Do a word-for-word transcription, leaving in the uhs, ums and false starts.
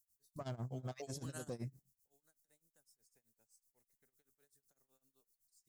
Bueno, o, una o veinte sesenta una, Ti. o una treinta sesenta, porque creo que el precio está rodando